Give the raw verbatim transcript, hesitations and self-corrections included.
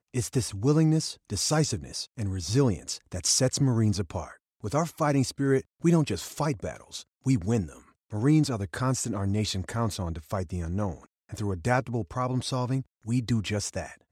It's this willingness, decisiveness, and resilience that sets Marines apart. With our fighting spirit, we don't just fight battles, we win them. Marines are the constant our nation counts on to fight the unknown. And through adaptable problem solving, we do just that.